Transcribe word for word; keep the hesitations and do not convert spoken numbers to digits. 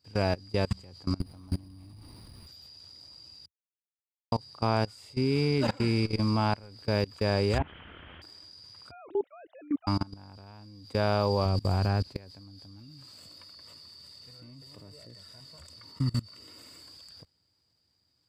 derajat ya teman-teman. Ini lokasi di Marga Jaya, Pangandaran, Jawa Barat ya teman-teman. Ini proses